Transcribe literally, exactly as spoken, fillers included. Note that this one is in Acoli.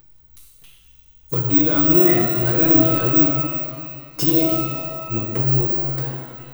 Odilo angwen ma rangi alum tye mabor.